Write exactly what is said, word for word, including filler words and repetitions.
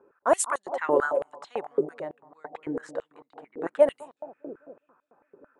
I spread the towel out on the table and began to work in the stuff indicated by Kennedy.